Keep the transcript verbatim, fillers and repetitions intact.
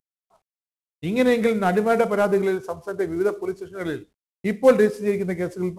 ഇങ്ങനെയെങ്കിൽ നടിമാരുടെ പരാതികളിൽ സംസ്ഥാനത്തെ വിവിധ പോലീസ് സ്റ്റേഷനുകളിൽ ഇപ്പോൾ രജിസ്റ്റർ ചെയ്തിരിക്കുന്ന കേസുകൾ